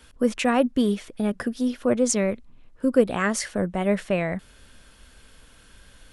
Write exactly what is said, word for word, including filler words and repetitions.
With dried beef and a cookie for dessert, who could ask for better fare?